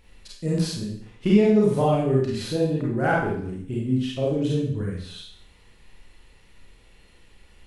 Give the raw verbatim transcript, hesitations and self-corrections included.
Instant, he and the vine were descending rapidly in each other's embrace.